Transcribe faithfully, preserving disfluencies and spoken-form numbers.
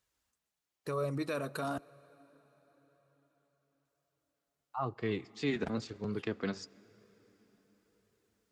Te voy a invitar acá. Ah, ok. Sí, dame un segundo que apenas